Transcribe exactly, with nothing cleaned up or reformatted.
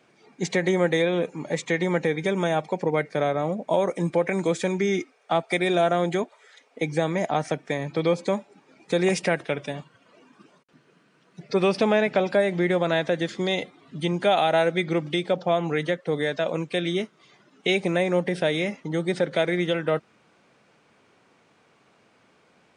Study material study material मैं आपको provide करा रहा हूँ और इम्पोर्टेंट क्वेश्चन भी आपके लिए ला रहा हूँ जो एग्ज़ाम में आ सकते हैं। तो दोस्तों चलिए स्टार्ट करते हैं। तो दोस्तों मैंने कल का एक वीडियो बनाया था जिसमें जिनका आरआरबी ग्रुप डी का फॉर्म रिजेक्ट हो गया था उनके लिए एक नई नोटिस आई है जो कि सरकारी रिजल्ट डॉट